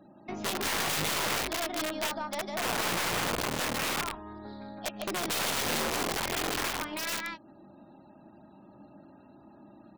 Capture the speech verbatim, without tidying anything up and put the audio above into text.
review of this it's